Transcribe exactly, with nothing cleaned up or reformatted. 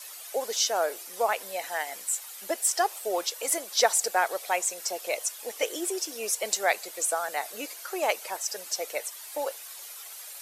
or the show right in your hands. But StubForge isn't just about replacing tickets. With the easy-to-use interactive designer, you can create custom tickets for